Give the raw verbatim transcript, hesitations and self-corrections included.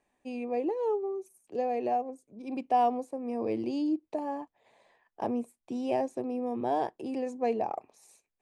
Y bailábamos, le bailábamos, invitábamos a mi abuelita, a mis tías, a mi mamá y les bailábamos.